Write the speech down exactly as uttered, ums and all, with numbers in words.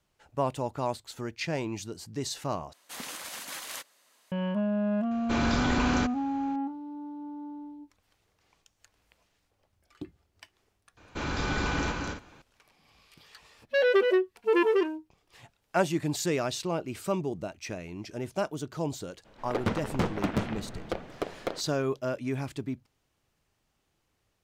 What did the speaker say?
Bartok asks for a change that's this fast. As you can see, I slightly fumbled that change, and if that was a concert, I would definitely have missed it. So uh, you have to be